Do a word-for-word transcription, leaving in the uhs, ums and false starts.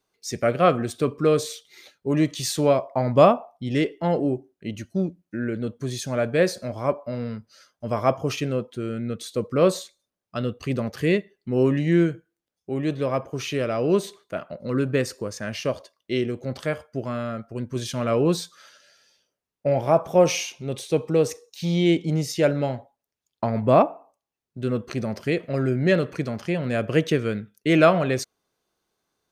c'est pas grave, le stop loss, au lieu qu'il soit en bas, il est en haut et du coup, le notre position à la baisse, on ra on on va rapprocher notre, heu, notre stop loss à notre prix d'entrée, mais au lieu au lieu de le rapprocher à la hausse, enfin, on on le baisse quoi, c'est un short et le contraire pour un pour une position à la hausse, on rapproche notre stop loss qui est initialement en bas de notre prix d'entrée, on le met à notre prix d'entrée, on est à break even et là, on laisse